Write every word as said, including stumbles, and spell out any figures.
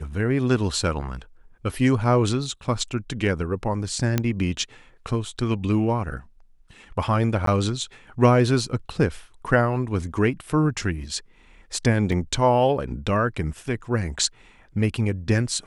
A very little settlement, a few houses clustered together upon the sandy beach close to the blue water. Behind the houses rises a cliff crowned with great fir trees, standing tall and dark in thick ranks, making a dense